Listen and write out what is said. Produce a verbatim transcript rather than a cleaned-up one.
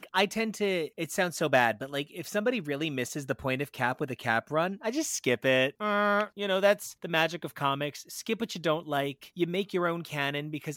I tend to, it sounds so bad, but like if somebody really misses the point of Cap with a Cap run, I just skip it. Uh, you know, that's the magic of comics. Skip what you don't like. You make your own canon, because